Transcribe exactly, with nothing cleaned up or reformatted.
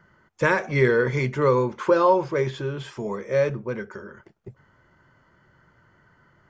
That year he drove twelve races for Ed Whittaker.